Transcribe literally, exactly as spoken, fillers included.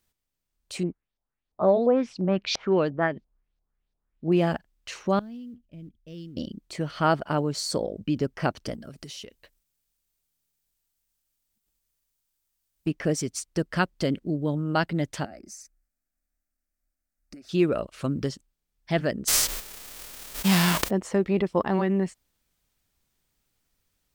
to always make sure that we are trying and aiming to have our soul be the captain of the ship. Because it's the captain who will magnetize the hero from the heavens. Yeah, that's so beautiful. And when this